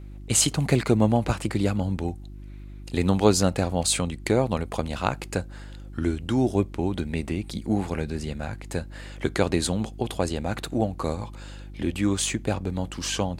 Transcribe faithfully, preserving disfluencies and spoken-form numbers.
Et citons quelques moments particulièrement beaux. Les nombreuses interventions du chœur dans le premier acte, le doux repos de Médée qui ouvre le deuxième acte, le chœur des ombres au troisième acte, ou encore le duo superbement touchant